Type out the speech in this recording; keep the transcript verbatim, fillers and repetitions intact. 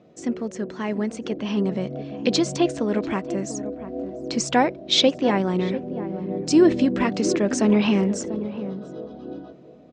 Simple to apply once you get the hang of it. It just takes a little practice. To start, shake the eyeliner. Do a few practice strokes on your hands.